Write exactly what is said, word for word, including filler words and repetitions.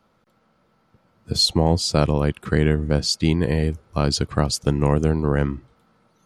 The small satellite crater Vestine A lies across the northern rim.